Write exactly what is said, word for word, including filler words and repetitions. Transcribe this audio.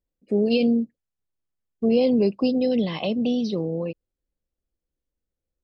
Phú Yên Phú Yên với Quy Nhơn là em đi rồi.